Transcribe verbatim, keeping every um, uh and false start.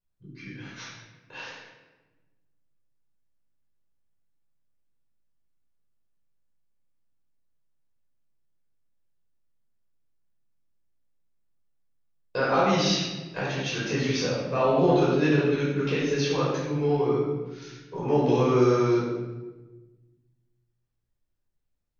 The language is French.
Donc, euh, euh, ah oui, ah, tu, tu l'as peut-être vu ça. Bah, en gros, on doit donner notre lo- localisation à tout moment euh, aux membres. euh,